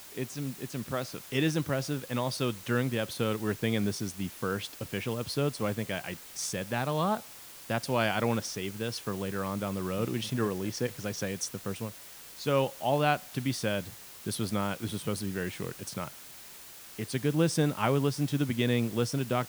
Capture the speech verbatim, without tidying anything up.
It's it's impressive. It is impressive. And also during the episode, we were thinking this is the first official episode. So I think I, I said that a lot. That's why I don't want to save this for later on down the road. We just need to release it because I say it's the first one. So all that to be said, this was not, this was supposed to be very short. It's not. It's a good listen. I would listen to the beginning, listen to Doc